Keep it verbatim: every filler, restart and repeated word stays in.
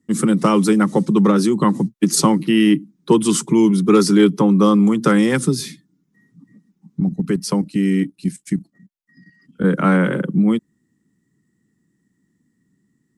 enfrentá-los aí na Copa do Brasil, que é uma competição que todos os clubes brasileiros estão dando muita ênfase, uma competição que, que fica é, é, muito